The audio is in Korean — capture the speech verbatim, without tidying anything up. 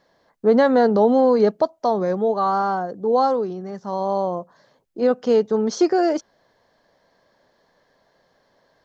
왜냐면 너무 예뻤던 외모가 노화로 인해서 이렇게 좀 시그,